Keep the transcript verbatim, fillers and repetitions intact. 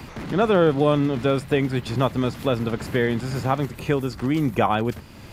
Another one of those things which is not the most pleasant of experiences is having to kill this green guy with